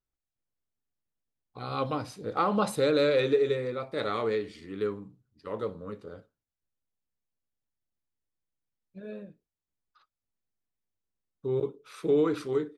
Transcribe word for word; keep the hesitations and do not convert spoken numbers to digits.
Ah, Marce- ah, o Marcelo, é, ele, ele é lateral, é, ele é- joga muito, é. É, foi, foi, foi.